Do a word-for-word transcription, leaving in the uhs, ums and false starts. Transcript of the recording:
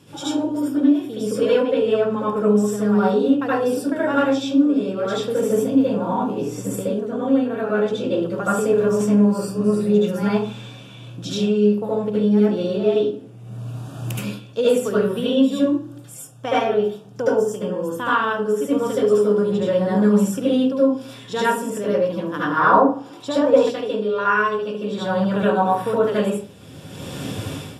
Tinha um custo-benefício. Eu peguei uma promoção aí e paguei super baratinho nele. Eu acho que foi sessenta e nove, sessenta, eu não lembro agora direito. Eu passei pra você nos, nos vídeos, né, de comprinha dele aí. Esse foi o vídeo. Espero que todos tenham gostado. Se você gostou do vídeo e ainda não é inscrito, já se inscreve aqui no canal. Já deixa aquele like, aquele joinha para dar uma fortalecida.